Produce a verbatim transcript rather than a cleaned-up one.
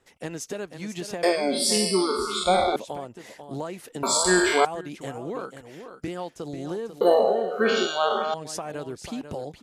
And instead of and you instead just having a singular perspective on life and spirituality and work, being able to live the Christian life alongside other people,